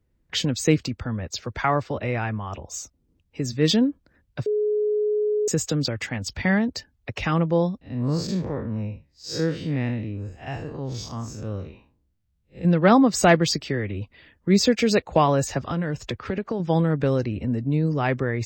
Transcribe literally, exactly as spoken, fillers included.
of safety permits for powerful A I models. His vision? Of systems are transparent, accountable, and most importantly, serve humanity with ethical responsibility. In the realm of cybersecurity, researchers at Qualys have unearthed a critical vulnerability in the new Library